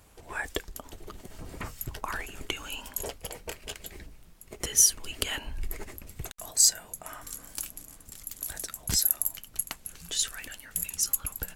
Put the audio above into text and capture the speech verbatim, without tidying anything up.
What are you doing this weekend? Also, um, let's also just write on your face a little bit.